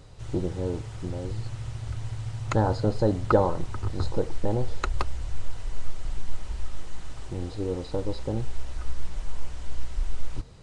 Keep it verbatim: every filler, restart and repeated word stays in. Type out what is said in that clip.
You can hear the noises. Now it's going to say done. Just click finish. And you see the little circle spinning.